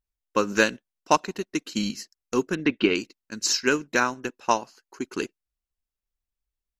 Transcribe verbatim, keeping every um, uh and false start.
but then pocketed the keys, opened the gate, and strode down the path quickly.